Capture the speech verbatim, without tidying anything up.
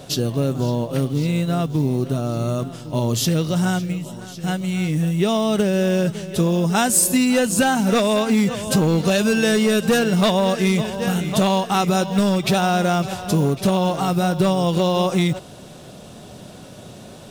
عاشق واعقی نبودم، عاشق همین همین یاره. تو هستی زهرایی، تو قبله دلهایی، من تا ابد نوکرم، تو تا ابد آقایی.